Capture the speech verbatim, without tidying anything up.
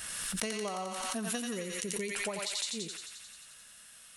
They love and venerate the great white chief.